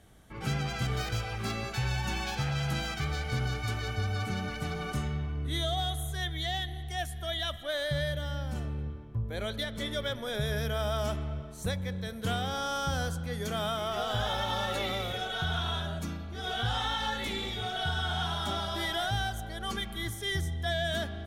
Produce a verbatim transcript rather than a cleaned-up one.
Pero el día que yo me muera, sé que tendrás que llorar. Llorar y llorar, llorar y llorar. Dirás que no me quisiste,